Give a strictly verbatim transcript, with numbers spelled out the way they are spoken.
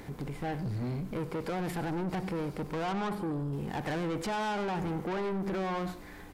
utilizar uh-huh. este, todas las herramientas que, que podamos y a través de charlas, de encuentros,